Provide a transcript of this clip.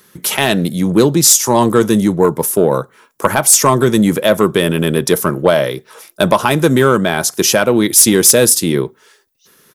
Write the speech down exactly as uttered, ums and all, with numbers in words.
you can, you will be stronger than you were before, perhaps stronger than you've ever been and in a different way. And behind the mirror mask, the Shadow Seer says to you,